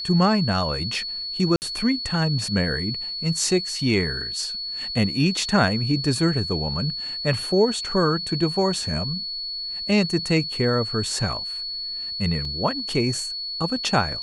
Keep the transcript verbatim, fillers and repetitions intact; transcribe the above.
To my knowledge, he was three times married in six years, and each time he deserted the woman and forced her to divorce him and to take care of herself, and in one case of a child.